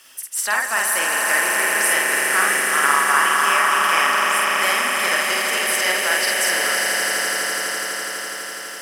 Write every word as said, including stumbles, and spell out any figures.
Start by saving thirty-three percent with Prime on all body care and candles. Then get a fifteen step budget tour.